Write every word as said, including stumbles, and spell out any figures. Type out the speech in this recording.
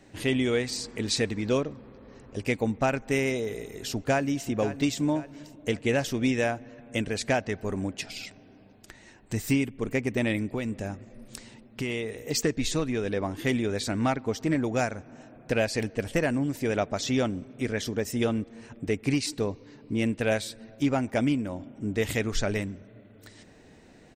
El Evangelio es el servidor, el que comparte su cáliz y bautismo, el que da su vida en rescate por muchos. Decir, porque hay que tener en cuenta que este episodio del Evangelio de San Marcos tiene lugar tras el tercer anuncio de la pasión y resurrección de Cristo mientras iban camino de Jerusalén.